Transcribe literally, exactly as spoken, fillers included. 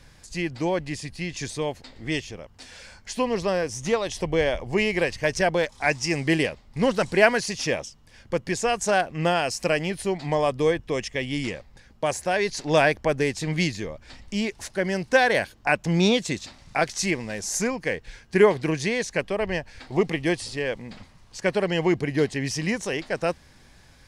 до десяти часов вечера. Что нужно сделать, чтобы выиграть хотя бы один билет? Нужно прямо сейчас подписаться на страницу молодой точка е е, поставить лайк под этим видео и в комментариях отметить активной ссылкой трех друзей, с которыми вы придете, с которыми вы придете веселиться и кататься.